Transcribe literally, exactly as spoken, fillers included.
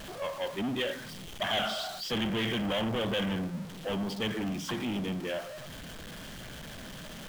of India, perhaps celebrated longer than in almost every city in India.